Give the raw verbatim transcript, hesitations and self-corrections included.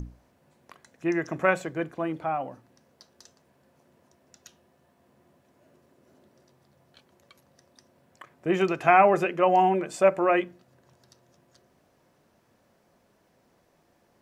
Give your compressor good clean power. These are the towers that go on that separate